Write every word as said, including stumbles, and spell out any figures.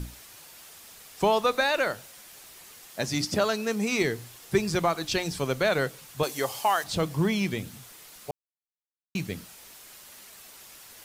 For the better. As he's telling them here, things are about to change for the better, but your hearts are grieving. Grieving.